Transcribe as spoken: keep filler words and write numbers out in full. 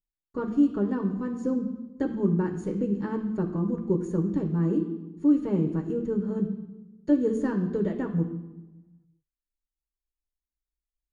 Còn khi có lòng khoan dung, tâm hồn bạn sẽ bình an và có một cuộc sống thoải mái, vui vẻ và yêu thương hơn. Tôi nhớ rằng tôi đã đọc một